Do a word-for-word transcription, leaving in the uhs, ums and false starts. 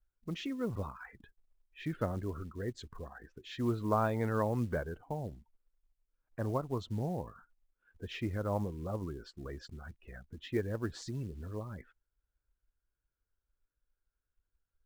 When she revived, she found to her great surprise that she was lying in her own bed at home, and what was more, that she had on the loveliest lace nightcap that she had ever seen in her life.